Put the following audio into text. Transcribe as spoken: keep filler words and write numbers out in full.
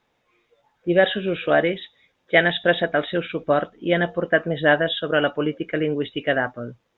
Diversos usuaris ja han expressat el seu suport i han aportat més dades sobre la política lingüística d'Apple.